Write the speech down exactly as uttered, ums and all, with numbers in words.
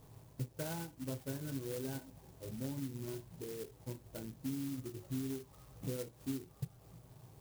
Está basada en la novela homónima de Konstantin Virgil Tolstói.